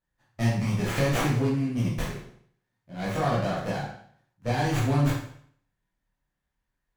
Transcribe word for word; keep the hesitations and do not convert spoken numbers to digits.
and be defensive when you need to. And I thought about that. That is one